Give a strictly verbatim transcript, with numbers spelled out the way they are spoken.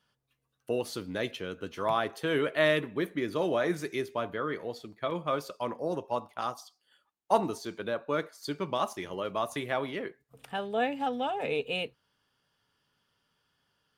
force of nature, the dry too. And with me, as always, is my very awesome co-host on all the podcasts on the Super Network, Super Marcy. Hello, Marcy. How are you? Hello, hello. It